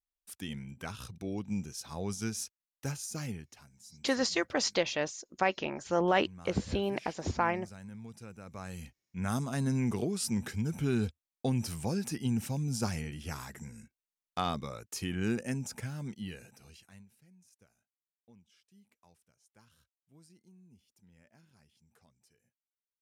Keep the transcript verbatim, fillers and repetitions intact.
auf dem Dachboden des Hauses das Seil tanzen. To the superstitious Vikings, the light is seen as a sign. Seine Mutter dabei nahm einen großen Knüppel und wollte ihn vom Seil jagen. Aber Till entkam ihr durch ein Fenster und stieg auf das Dach, wo sie ihn nicht mehr erreichen konnte.